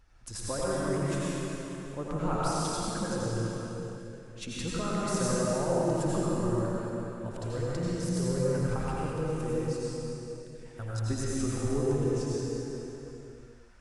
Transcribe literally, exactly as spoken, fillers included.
Despite her grief, or perhaps just because of it, she took on herself all the difficult work of directing the story and packing up their things, and was busy for the whole visit.